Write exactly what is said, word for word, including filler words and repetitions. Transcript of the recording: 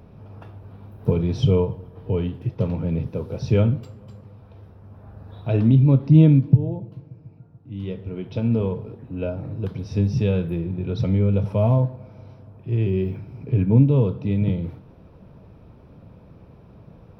Por eso hoy estamos en esta ocasión. Al mismo tiempo, y aprovechando la, la presencia de, de los amigos de la FAO, eh, el mundo tiene